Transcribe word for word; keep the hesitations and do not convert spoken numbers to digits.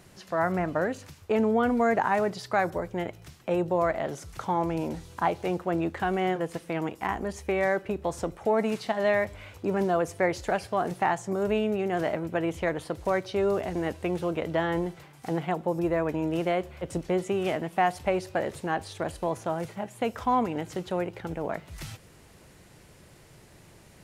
For our members, in one word, I would describe working at A B O R as calming. I think when you come in, there's a family atmosphere, people support each other. Even though it's very stressful and fast moving, you know that everybody's here to support you and that things will get done and the help will be there when you need it. It's busy and fast paced, but it's not stressful, so I have to say calming. It's a joy to come to work.